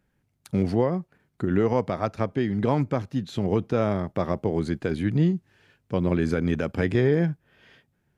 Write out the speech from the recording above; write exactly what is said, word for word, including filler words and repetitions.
On voit que l'Europe a rattrapé une grande partie de son retard par rapport aux États-Unis pendant les années d'après-guerre